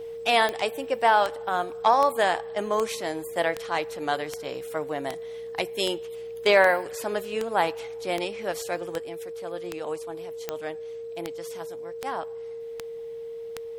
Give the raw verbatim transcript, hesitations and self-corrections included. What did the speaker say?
And I think about um, all the emotions that are tied to Mother's Day for women. I think there are some of you, like Jenny, who have struggled with infertility. You always want to have children, and it just hasn't worked out.